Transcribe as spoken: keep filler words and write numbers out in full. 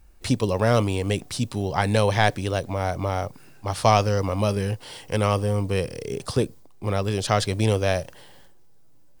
people around me and make people I know happy, like my my my father, my mother, and all them. But it clicked when I lived in Childish Gambino that